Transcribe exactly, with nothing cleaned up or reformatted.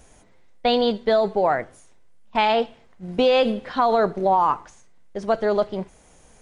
They need billboards, okay? Big color blocks is what they're looking for.